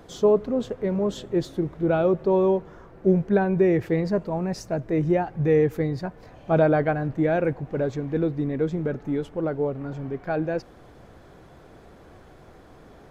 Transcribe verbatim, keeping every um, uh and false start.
Nosotros hemos estructurado todo un plan de defensa, toda una estrategia de defensa para la garantía de recuperación de los dineros invertidos por la Gobernación de Caldas.